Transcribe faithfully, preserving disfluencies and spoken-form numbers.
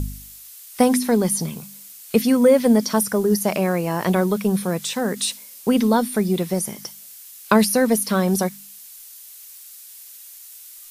Thanks for listening. If you live in the Tuscaloosa area and are looking for a church, we'd love for you to visit. Our service times are